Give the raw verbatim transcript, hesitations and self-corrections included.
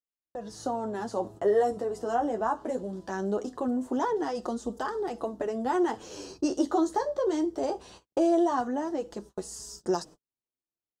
personas o la entrevistadora le va preguntando y con fulana y con sutana y con perengana y, y constantemente él habla de que pues las